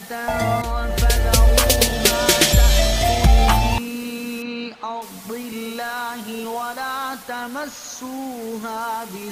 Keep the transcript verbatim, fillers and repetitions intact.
أرض الله ولا تمسوها